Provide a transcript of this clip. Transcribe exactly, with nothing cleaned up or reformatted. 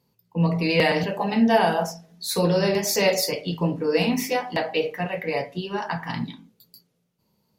Como actividades recomendadas, solo debe hacerse y con prudencia la pesca recreativa a caña.